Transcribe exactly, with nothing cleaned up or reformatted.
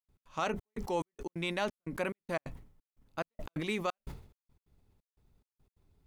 ਹਰ ਕੋਈ ਕੋਵਿਡ ਉੱਨੀ ਨਾਲ ਸੰਕਰਮਿਤ ਹੈ ਅਤੇ ਅਗਲੀ ਵਾਰ